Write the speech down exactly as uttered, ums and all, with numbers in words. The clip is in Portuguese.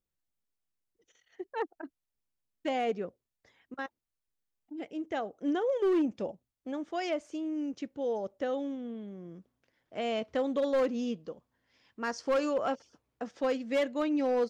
Sério. Mas, então, não muito. Não foi assim, tipo, tão, é, tão dolorido. Mas foi, o- foi vergonhoso.